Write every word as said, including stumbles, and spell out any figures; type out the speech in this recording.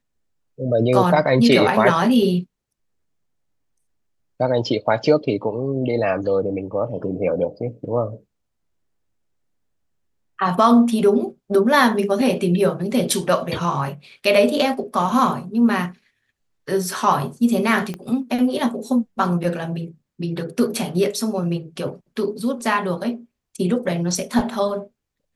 Nhưng mà như các Còn anh như kiểu chị anh khóa nói thì các anh chị khóa trước thì cũng đi làm rồi thì mình có thể tìm hiểu được chứ, đúng không? à vâng, thì đúng đúng là mình có thể tìm hiểu, mình có thể chủ động để hỏi. Cái đấy thì em cũng có hỏi, nhưng mà ừ, hỏi như thế nào thì cũng em nghĩ là cũng không bằng việc là mình mình được tự trải nghiệm xong rồi mình kiểu tự rút ra được ấy, thì lúc đấy nó sẽ thật hơn.